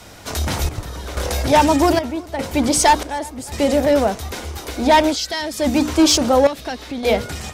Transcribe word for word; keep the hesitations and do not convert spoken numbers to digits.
Я могу набить так пятьдесят раз без перерыва. Я мечтаю забить тысячу голов, как Пеле.